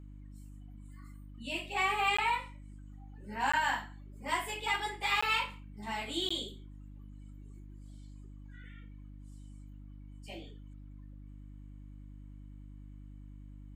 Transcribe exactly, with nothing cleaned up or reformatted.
ये क्या है? घ। घ से क्या बनता है? घड़ी। चलिए